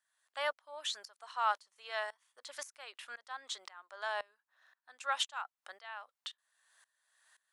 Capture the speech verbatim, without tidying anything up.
They are portions of the heart of the earth that have escaped from the dungeon down below, and rushed up and out.